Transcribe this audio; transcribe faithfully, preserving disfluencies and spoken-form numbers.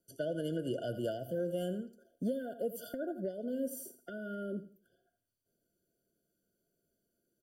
spell the name of the of the author again? Yeah, it's Heart of Wellness. Um,